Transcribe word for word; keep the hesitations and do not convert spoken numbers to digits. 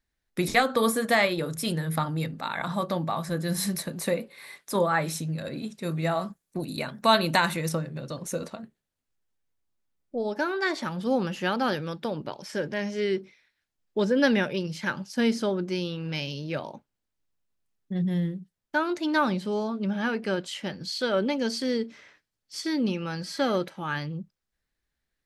比较多是在有技能方面吧，然后动保社就是纯粹做爱心而已，就比较不一样。不知道你大学的时候有没有这种社团？我刚刚在想说我们学校到底有没有动保社，但是我真的没有印象，所以说不定没有。嗯哼。刚刚听到你说你们还有一个犬舍，那个是是你们社团